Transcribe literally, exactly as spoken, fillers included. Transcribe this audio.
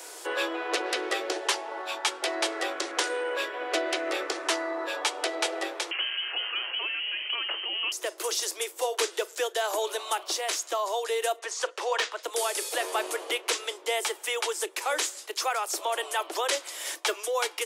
That pushes me forward to fill that hole in my chest. I'll hold it up and support it, but the more I deflect my predicament as if it was a curse to try to outsmart and outrun it, the more it gets